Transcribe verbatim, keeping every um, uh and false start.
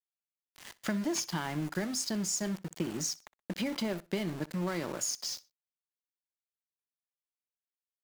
From this time, Grimston's sympathies appear to have been with the Royalists.